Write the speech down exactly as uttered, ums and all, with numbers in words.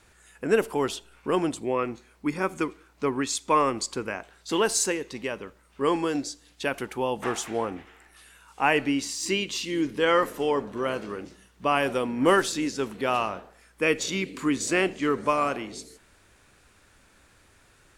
And then, of course, Romans one, we have the, the response to that. So let's say it together. Romans chapter twelve, verse one. I beseech you, therefore, brethren, by the mercies of God, that ye present your bodies